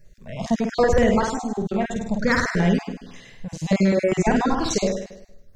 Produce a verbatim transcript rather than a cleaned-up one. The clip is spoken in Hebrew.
איך אני חושב לזה משהו באמת שפוקח עליי, וזה היה מאוד קשה.